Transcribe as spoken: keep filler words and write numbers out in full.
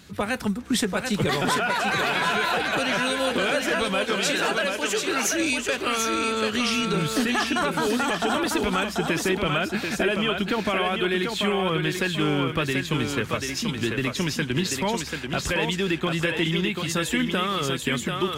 Paraître un peu plus sympathique avant. C'est pas mal. J'ai l'impression que je suis hyper rigide. C'est pas faux. Non mais c'est pas mal, cet essai est pas mal. À la nuit en tout cas on parlera de l'élection, mais celle de... Pas d'élection, mais celle de Miss France. Après la vidéo des candidates éliminées qui s'insultent, qui insultent d'autres.